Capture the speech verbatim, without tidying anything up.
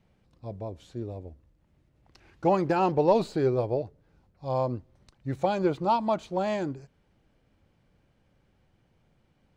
above sea level. Going down below sea level, um, you find there's not much land